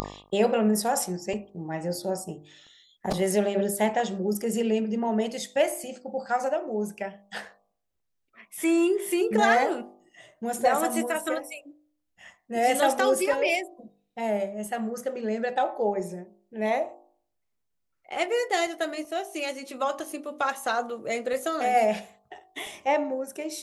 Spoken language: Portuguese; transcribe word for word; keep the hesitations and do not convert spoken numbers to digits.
Eu, pelo menos, sou assim, não sei tu, mas eu sou assim. Às vezes eu lembro de certas músicas e lembro de momento específico por causa da música, Sim, sim, né? claro. Nossa, Dá essa uma sensação música, assim né? de Essa nostalgia música, mesmo. é, essa música me lembra tal coisa, né? É verdade, eu também sou assim. A gente volta assim pro passado, é impressionante. É, é música